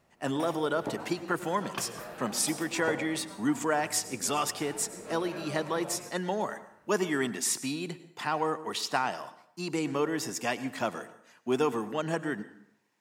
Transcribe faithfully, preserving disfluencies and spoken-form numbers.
and level it up to peak performance from superchargers, roof racks, exhaust kits, L E D headlights, and more. Whether you're into speed, power, or style, eBay Motors has got you covered. With over one hundred...